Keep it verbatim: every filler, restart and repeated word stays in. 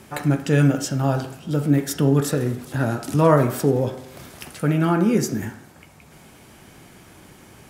McDermott, and I live next door to uh, Laurie for twenty-nine years now.